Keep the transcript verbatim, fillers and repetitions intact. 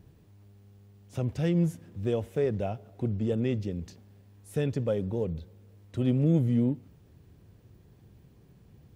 Sometimes the offender could be an agent sent by God to remove you